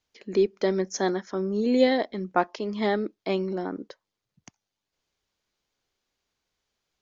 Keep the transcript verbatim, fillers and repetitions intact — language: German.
lebt er mit seiner Familie in Buckingham, England.